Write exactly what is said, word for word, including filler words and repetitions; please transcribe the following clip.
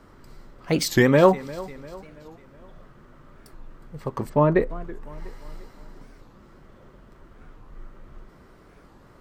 H T M L. If I can find it.